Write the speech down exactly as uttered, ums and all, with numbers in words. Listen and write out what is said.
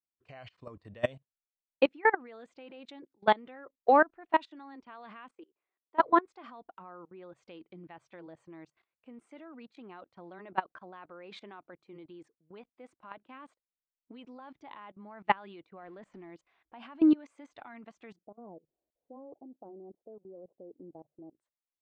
cash flow today? If you're a real estate agent, lender, or professional in Tallahassee that wants to help our real estate investor listeners, consider reaching out to learn about collaboration opportunities with this podcast. We'd love to add more value to our listeners by having you assist our investors buy, sell, and finance their real estate investments.